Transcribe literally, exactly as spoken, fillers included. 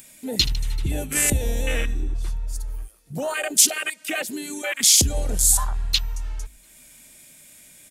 Me, you bitch. Boy, them tryna catch me with the shooters.